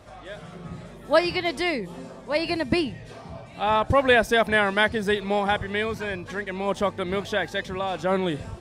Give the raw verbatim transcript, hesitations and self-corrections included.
Yeah. What are you going to do? What are you going to be? Uh, probably ourselves now in Macca's, eating more Happy Meals and drinking more chocolate milkshakes, extra large only.